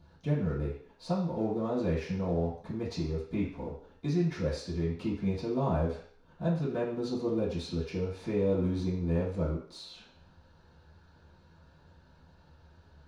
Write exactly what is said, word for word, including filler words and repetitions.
Generally, some organisation or committee of people is interested in keeping it alive, and the members of the legislature fear losing their votes.